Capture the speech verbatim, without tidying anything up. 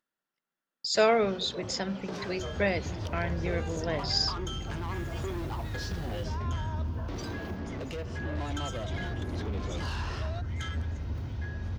Sorrows with something to eat bread are endurable less. Yes. A gift from my mother.